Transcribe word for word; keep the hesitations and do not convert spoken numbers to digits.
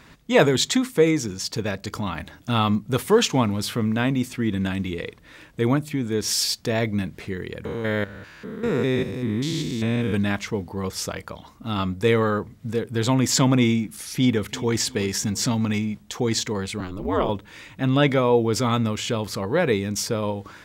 Yeah, there's two phases to that decline. Um, the first one was from ninety-three to ninety-eight. They went through this stagnant period where a natural growth cycle. Um, they were, there, there's only so many feet of toy space in so many toy stores around the world, and Lego was on those shelves already, and so